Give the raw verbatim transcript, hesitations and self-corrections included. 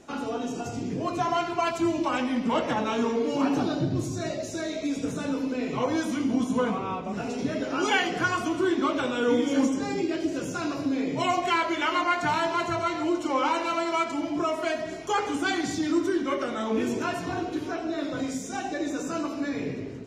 What is asking you? What are the people say say he is the son of man? How is he? Who's when? Where he comes to drink, not that he is saying that he's the son of man. Oh, God, I'm about to prophet. God to say she drink, not that he is. This guy's got a different name, but he said that he's the son of man.